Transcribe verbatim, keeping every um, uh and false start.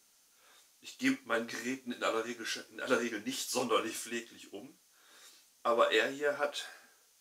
Ich gehe mit meinen Geräten in aller Regel, in aller Regel nicht sonderlich pfleglich um. Aber er hier hat